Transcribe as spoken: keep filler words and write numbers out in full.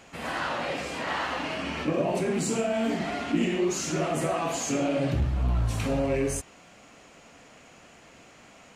O tym, że już na zawsze to jest